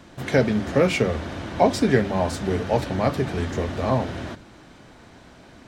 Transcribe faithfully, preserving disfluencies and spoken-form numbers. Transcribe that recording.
Cabin pressure, oxygen mask will automatically drop down.